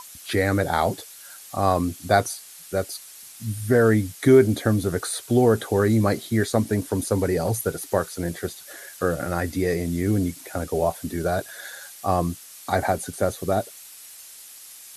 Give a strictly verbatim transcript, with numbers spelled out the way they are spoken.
jam it out. Um, that's that's very good in terms of exploratory. You might hear something from somebody else that it sparks an interest or an idea in you, and you can kind of go off and do that. Um, I've had success with that.